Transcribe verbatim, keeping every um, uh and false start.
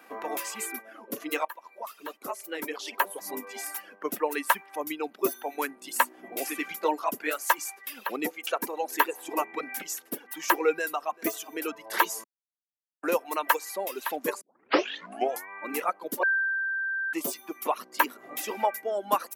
au paroxysme. On finira par croire que notre race n'a émergé qu'en soixante-dix. Peuplant les up, famille nombreuse, pas moins de dix. On s'évite dans le rap et insiste. On évite la tendance et reste sur la bonne piste. Toujours le même à rapper sur mélodie triste. L'heure, mon âme ressent, le sang verse. Bon, on ira qu'en décide de partir, sûrement pas en martyr.